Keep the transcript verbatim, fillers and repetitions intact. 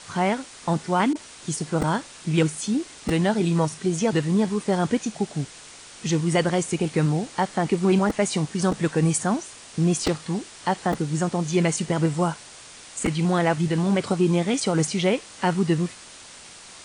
frère, Antoine, qui se fera, lui aussi, l'honneur et l'immense plaisir de venir vous faire un petit coucou. Je vous adresse ces quelques mots afin que vous et moi fassions plus ample connaissance, mais surtout, afin que vous entendiez ma superbe voix. C'est du moins l'avis de mon maître vénéré sur le sujet, à vous de vous